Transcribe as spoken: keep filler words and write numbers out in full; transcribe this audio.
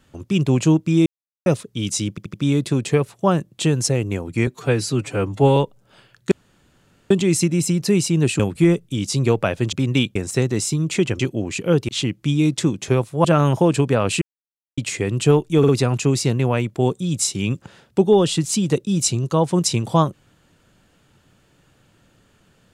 病毒株 B A F 以及 B A 二 十一 正在纽约快速传播。根据 C D C 最新的数据，纽约已经有百分之病例点三的新确诊，五十二点是 B A 二 十一。上后厨表示，全州又将出现另外一波疫情，不过实际的疫情高峰情况